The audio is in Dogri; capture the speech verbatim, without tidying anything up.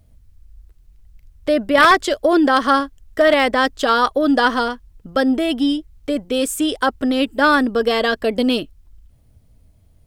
ते ब्याह् च होंदा हा घरै दा चाऽ होंदा हा बंदे गी ते देसी अपने ड्हान बगैरा कड्ढने